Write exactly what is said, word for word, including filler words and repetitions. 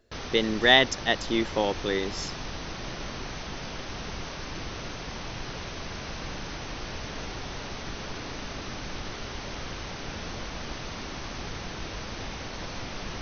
Bin red at U four, please.